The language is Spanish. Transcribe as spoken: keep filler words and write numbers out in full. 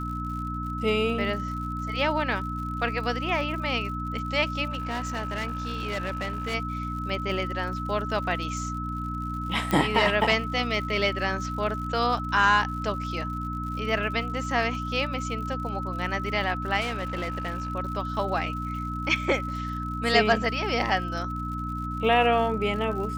Sí. Pero sería bueno, porque podría irme, estoy aquí en mi casa, tranqui, y de repente me teletransporto a París. Y de repente me teletransporto a Tokio. Y de repente, ¿sabes qué? Me siento como con ganas de ir a la playa, me teletransporto a Hawái. Me sí. la pasaría viajando. Claro, bien a gusto.